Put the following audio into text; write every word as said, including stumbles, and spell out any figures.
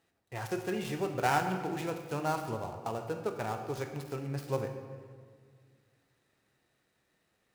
Já se celý život bráním používat silná slova, ale tentokrát to řeknu silnými slovy.